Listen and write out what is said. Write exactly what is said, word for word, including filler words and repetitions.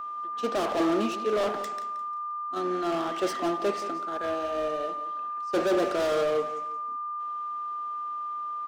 implicita a comuniștilor în acest context în care se vede că